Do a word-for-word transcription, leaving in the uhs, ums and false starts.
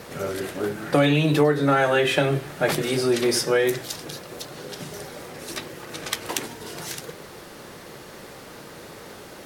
Do I lean towards annihilation? I could easily be swayed.